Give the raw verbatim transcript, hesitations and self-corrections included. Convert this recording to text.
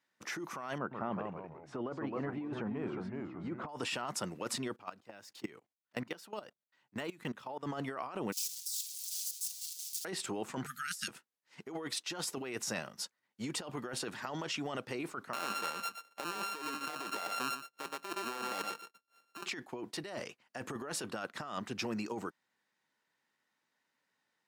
True crime or comedy, comedy. Celebrity, Celebrity interviews, interviews or news. or news. You call the shots on what's in your podcast queue. And guess what? Now you can call them on your auto and price tool from Progressive. It works just the way it sounds. You tell Progressive how much you want to pay for car insurance, and they'll get your quote today at progressive dot com to join the over